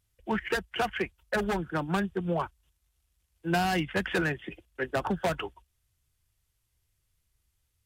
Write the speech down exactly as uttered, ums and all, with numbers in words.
we set traffic e won kan mantemo na his excellency President Akufo-Addo